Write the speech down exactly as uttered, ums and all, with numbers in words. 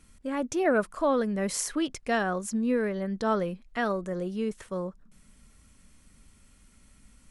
The idea of calling those sweet girls Muriel and Dolly elderly youthful.